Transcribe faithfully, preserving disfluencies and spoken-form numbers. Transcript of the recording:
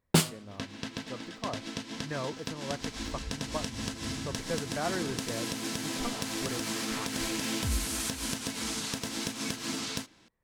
fucking um, drove the car. No, it's an electric fucking button. So because the battery was dead, you come up with it.